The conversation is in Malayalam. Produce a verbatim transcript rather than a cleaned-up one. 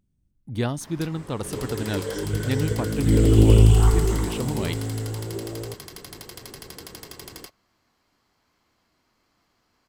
ഗ്യാസ് വിതരണം തടസ്സപ്പെട്ടതിനാൽ ഞങ്ങൾ പട്ടിണി കിടന്നപ്പോൾ എനിക്ക് വിഷമമായി.